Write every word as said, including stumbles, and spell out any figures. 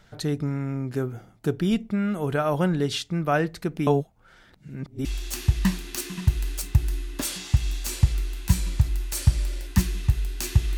Ge- Gebieten oder auch in lichten Waldgebieten.